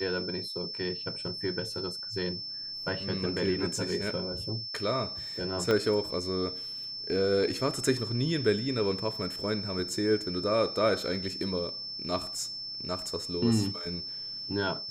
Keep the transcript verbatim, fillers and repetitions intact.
Ja, dann bin ich so, okay, ich habe schon viel Besseres gesehen, weil ich halt Hm, in Okay, Berlin witzig, unterwegs ja. war, weißt du? Klar, das Genau. höre ich auch. Also, äh, ich war tatsächlich noch nie in Berlin, aber ein paar von meinen Freunden haben erzählt, wenn du da, da ist eigentlich immer nachts, nachts was los. Ich Hm. meine, Ja,